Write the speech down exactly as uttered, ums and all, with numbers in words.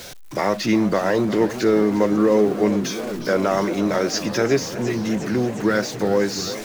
Martin beeindruckte Monroe und er nahm ihn als Gitarristen in die Bluegrass Boys